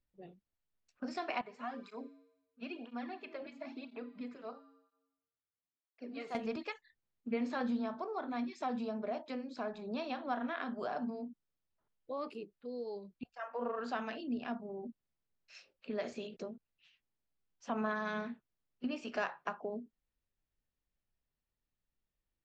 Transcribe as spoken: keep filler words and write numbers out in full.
Itu sampai ada salju. Jadi gimana kita bisa hidup gitu loh? Gak Ya bisa. sih. Jadi kan dan saljunya pun warnanya salju yang beracun, saljunya yang warna abu-abu Oh gitu. dicampur sama ini abu. Gila sih itu. Sama ini sih Kak, aku